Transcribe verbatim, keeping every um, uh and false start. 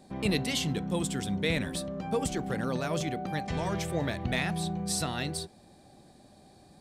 In addition to posters and banners, Poster Printer allows you to print large format maps, signs,